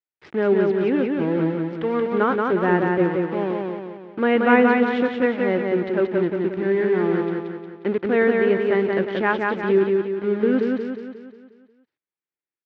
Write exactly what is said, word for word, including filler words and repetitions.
Snow was beautiful, and storms not so bad as they were cold. My advisors shook their heads in token of superior knowledge, and declared the ascent of Shasta Butte loose